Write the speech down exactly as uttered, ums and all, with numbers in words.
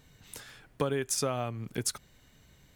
but it's um, it's